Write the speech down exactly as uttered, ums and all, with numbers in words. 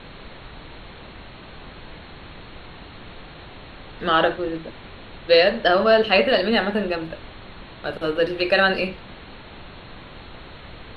ما اعرفوش ده. بجد هو الحاجات الالماني عامه جامده. ما تهزريش، بيتكلم عن ايه؟